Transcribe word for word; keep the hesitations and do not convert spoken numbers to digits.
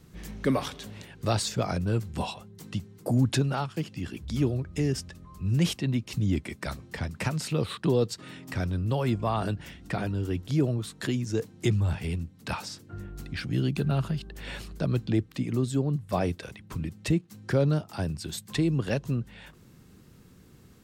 gemacht. Was für eine Woche. Die gute Nachricht, die Regierung ist nicht in die Knie gegangen. Kein Kanzlersturz, keine Neuwahlen, keine Regierungskrise, immerhin das. Die schwierige Nachricht, damit lebt die Illusion weiter. Die Politik könne ein System retten,